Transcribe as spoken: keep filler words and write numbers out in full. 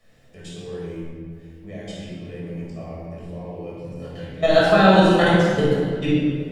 their story. We actually play, we can talk and follow up and stuff like Yeah, that. that's why I was trying to like, give